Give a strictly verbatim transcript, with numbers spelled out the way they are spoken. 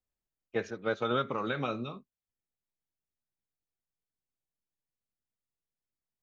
que se resuelve problemas, ¿no?